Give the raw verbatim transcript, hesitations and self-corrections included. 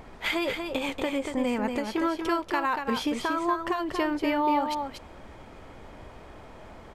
はい、えっとですね、私も今日から牛さんを飼う準備を